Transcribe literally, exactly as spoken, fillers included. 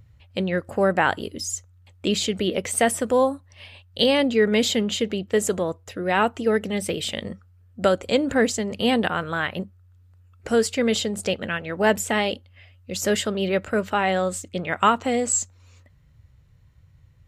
and your core values. These should be accessible, and your mission should be visible throughout the organization, both in person and online. Post your mission statement on your website, your social media profiles, in your office.